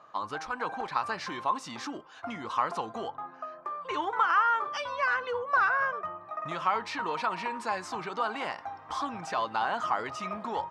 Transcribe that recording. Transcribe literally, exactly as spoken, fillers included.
胖子穿着裤衩在水房洗漱，女孩走过，流氓！哎呀，流氓！女孩赤裸上身在宿舍锻炼，碰巧男孩经过。